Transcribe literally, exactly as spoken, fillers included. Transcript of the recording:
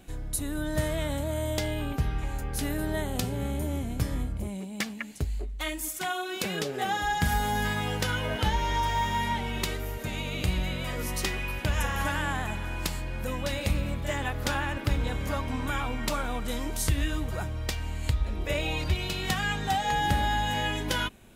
Too late, too late. And so you know the way it feels to cry, the way that I cried when you broke my world in two. And baby,